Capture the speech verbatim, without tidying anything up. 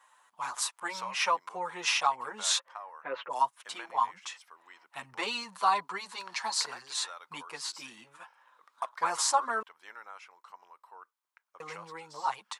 while spring shall pour his showers, as oft he wont, and bathe thy breathing tresses, meekest Eve, while summer, lingering light,